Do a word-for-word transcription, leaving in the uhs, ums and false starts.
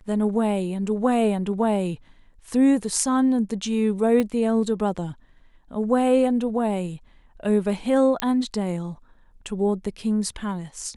Then away and away and away, through the sun and the dew rode the elder brother, away and away, over hill and dale, toward the king's palace.